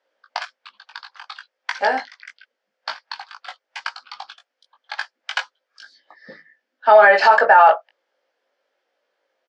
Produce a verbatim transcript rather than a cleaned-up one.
Yeah. I wanted to talk about